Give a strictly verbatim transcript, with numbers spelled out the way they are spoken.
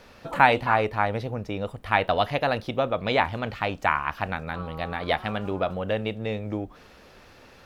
ไทยไทยไทยไม่ใช่คนจีนก็คนไทยแต่ว่าแค่กำลังคิดว่าแบบไม่อยากให้มันไทยจ๋าขนาดนั้นเหมือนกันนะอยากให้มันดูแบบโมเดิร์นนิดนึงดู